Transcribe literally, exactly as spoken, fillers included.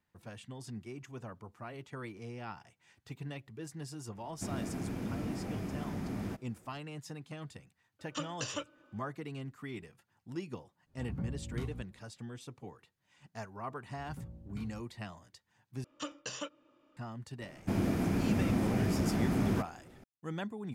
Professionals engage with our proprietary A I to connect businesses of all sizes with highly skilled talent in finance and accounting, technology, marketing and creative, legal, and administrative and customer support. At Robert Half, we know talent. Visit eBay com today. eBay Motors is here for the ride. Remember when you